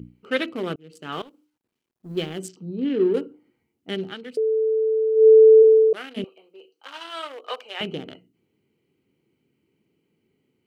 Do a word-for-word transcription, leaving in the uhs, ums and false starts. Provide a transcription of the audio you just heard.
critical of yourself. Yes, you, and understand learning and be, oh, okay, I get it.